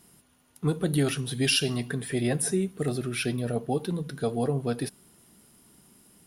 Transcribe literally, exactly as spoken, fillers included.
Мы поддерживаем завершение Конференции по разоружению работы над договором в этой сфере.